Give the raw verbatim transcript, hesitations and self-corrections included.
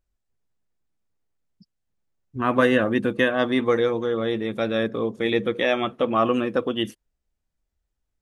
हाँ भाई, अभी तो क्या, अभी बड़े हो गए भाई, देखा जाए तो पहले तो क्या है, मतलब मालूम नहीं था कुछ।